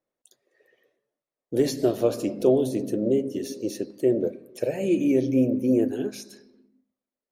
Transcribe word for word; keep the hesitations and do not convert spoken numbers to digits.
Witst noch watst dy tongersdeitemiddei yn septimber trije jier lyn dien hast?